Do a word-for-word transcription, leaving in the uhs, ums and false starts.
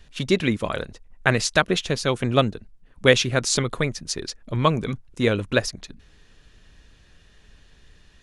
she did leave Ireland and established herself in London, where she had some acquaintances, among them the Earl of Blessington.